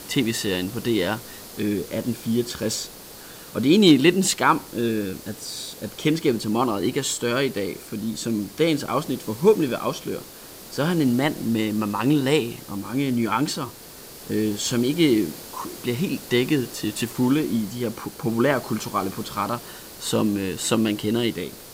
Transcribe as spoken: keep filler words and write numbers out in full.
tv-serien på D R øh, atten fireogtres. Og det er egentlig lidt en skam, øh, at, at kendskabet til Monrad ikke er større i dag, fordi som dagens afsnit forhåbentlig vil afsløre, så er han en mand med, med mange lag og mange nuancer, øh, som ikke bliver helt dækket til, til fulde i de her po- populære kulturelle portrætter, som, øh, som man kender i dag.